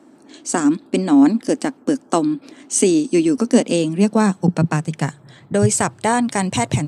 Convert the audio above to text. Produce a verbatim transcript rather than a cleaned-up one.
สามเป็นหนอนเกิดจากเปลือกตมสี่อยู่ๆก็เกิดเองเรียกว่าอุปปาติกะโดยศัพท์ด้านการแพทย์แผน